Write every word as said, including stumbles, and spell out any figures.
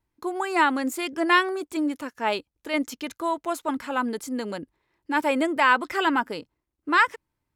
आंखौ मैया मोनसे गोनां मिटिंनि थाखाय ट्रेन टिकेटखौ पस्टप'न खालामनो थिन्दोंमोन, नाथाय नों दाबो खालामाखै। मा